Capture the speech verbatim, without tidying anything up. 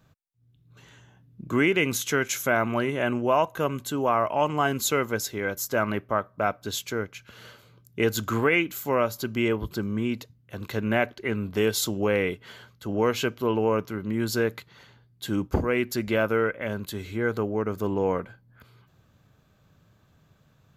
Greetings, church family, and welcome to our online service here at Stanley Park Baptist Church. It's great for us to be able to meet and connect in this way, to worship the Lord through music, to pray together, and to hear the word of the Lord.